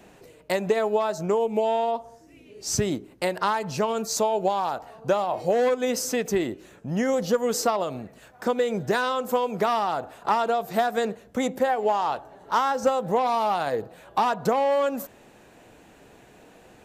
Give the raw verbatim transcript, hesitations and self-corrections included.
And there was no more sea. And I, John, saw what? The holy city, New Jerusalem, coming down from God out of heaven, prepared what? As a bride, adorned